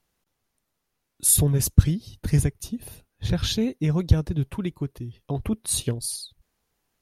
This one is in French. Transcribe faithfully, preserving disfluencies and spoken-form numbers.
Son esprit, très actif, cherchait et regardait de tous les côtés, en toute science.